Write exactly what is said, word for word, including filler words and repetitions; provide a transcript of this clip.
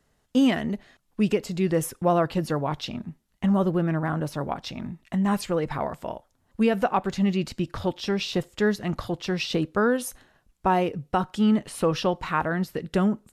And we get to do this while our kids are watching and while the women around us are watching. And that's really powerful. We have the opportunity to be culture shifters and culture shapers by bucking social patterns that don't